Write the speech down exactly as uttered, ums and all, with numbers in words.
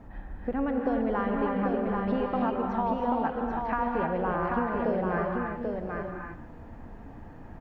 คือถ้ามันเกินเวลาจริงๆค่ะพี่ต้องรับผิดชอบเรื่องแบบค่าเสียเวลาที่มันเกินมาที่มันเกินมา